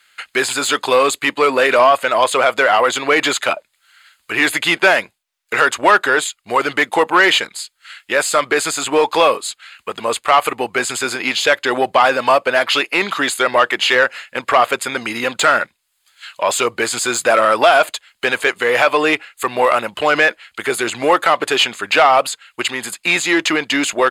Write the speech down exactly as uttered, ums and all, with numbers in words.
Businesses are closed, people are laid off, and also have their hours and wages cut. But here's the key thing. It hurts workers more than big corporations. Yes, some businesses will close, but the most profitable businesses in each sector will buy them up and actually increase their market share and profits in the medium term. Also, businesses that are left benefit very heavily from more unemployment because there's more competition for jobs, which means it's easier to induce work